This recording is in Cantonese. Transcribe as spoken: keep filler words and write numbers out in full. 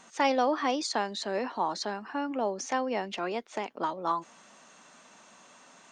細佬喺上水河上鄉路收養咗一隻流浪